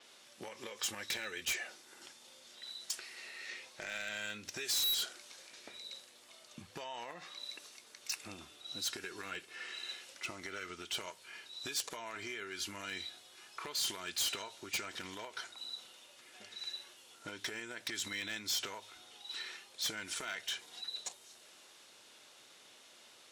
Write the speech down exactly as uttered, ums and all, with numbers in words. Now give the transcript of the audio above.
what locks my carriage. And this bar, oh, let's get it right, try and get over the top. This bar here is my cross slide stop, which I can lock. Okay, that gives me an end stop. So in fact,